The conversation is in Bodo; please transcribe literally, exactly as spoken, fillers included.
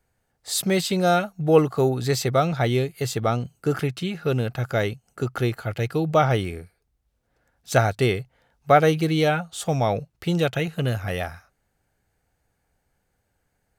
स्मेशिंगा बलखौ जेसेबां हायो एसेबां गोख्रैथि होनो थाखाय गोख्रै खारथायखौ बाहायो, जाहाथे बादायगिरिया समाव फिनजाथाय होनो हाया।